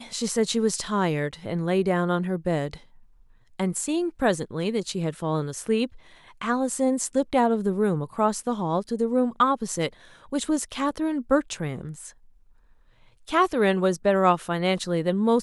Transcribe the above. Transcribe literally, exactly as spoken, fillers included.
She said she was tired and lay down on her bed. And seeing presently that she had fallen asleep, Allison slipped out of the room across the hall to the room opposite, which was Catherine Bertram's. Catherine was better off financially than most